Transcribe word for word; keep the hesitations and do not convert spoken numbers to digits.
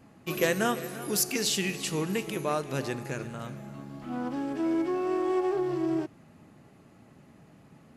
कहना, उसके शरीर छोड़ने के बाद भजन करना।